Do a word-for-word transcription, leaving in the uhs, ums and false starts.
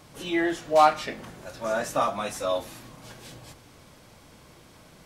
ears watching. That's why I stopped myself.